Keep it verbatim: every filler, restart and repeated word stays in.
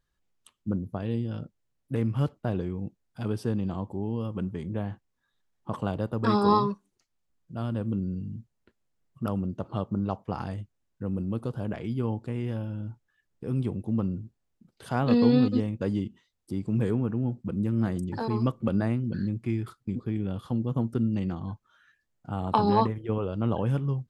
mình phải ờ, đem hết tài liệu a bê xê này nọ của bệnh viện ra, hoặc là database cũ Ờ, đó, để mình bắt đầu mình tập hợp, mình lọc lại, rồi mình mới có thể đẩy vô cái, ờ, cái ứng dụng của mình. Khá là tốn thời ừm, gian, tại vì chị cũng hiểu mà đúng không, bệnh nhân này nhiều ờ, khi mất bệnh án, bệnh nhân kia nhiều khi là không có thông tin này nọ. À, thành ra ờ. đem vô là nó lỗi hết luôn.